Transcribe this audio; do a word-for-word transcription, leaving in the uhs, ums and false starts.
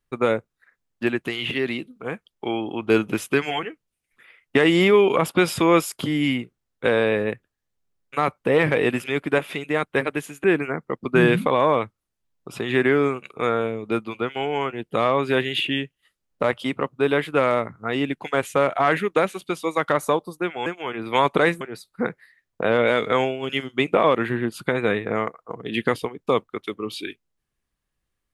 da, de ele ter ingerido, né, o, o dedo desse demônio. E aí o- as pessoas que é, na Terra, eles meio que defendem a Terra desses dele, né, pra poder Uhum. falar, ó, você ingeriu é, o dedo de um demônio e tal, e a gente tá aqui pra poder lhe ajudar. Aí ele começa a ajudar essas pessoas a caçar outros demônios, demônios, vão atrás de demônios. É, é- é um anime bem da hora, o Jujutsu Kaisen. É uma é uma indicação muito top que eu tenho pra você.